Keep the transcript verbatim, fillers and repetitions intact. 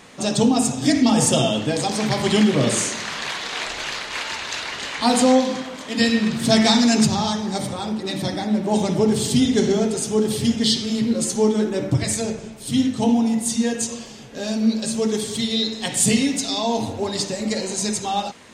Der Thomas Rittmeister, der Samsung Puppet Universe. Also in den vergangenen Tagen, Herr Frank, in den vergangenen Wochen wurde viel gehört, es wurde viel geschrieben, es wurde in der Presse viel kommuniziert, ähm, es wurde viel erzählt auch und ich denke, es ist jetzt mal